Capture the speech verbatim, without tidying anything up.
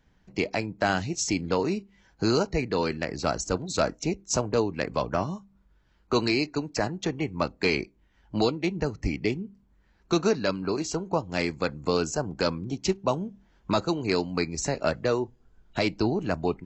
thì anh ta hết xin lỗi, hứa thay đổi lại dọa sống dọa chết, xong đâu lại vào đó. Cô nghĩ cũng chán cho nên mặc kệ, muốn đến đâu thì đến. Cô cứ lầm lỗi sống qua ngày vật vờ giam cầm như chiếc bóng mà không hiểu mình sai ở đâu. Hay Tú là một